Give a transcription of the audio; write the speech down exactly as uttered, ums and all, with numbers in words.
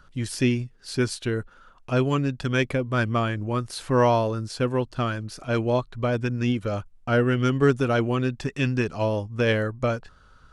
You see, sister, I wanted to make up my mind once for all, and several times I walked by the Neva. I remember that I wanted to end it all there, but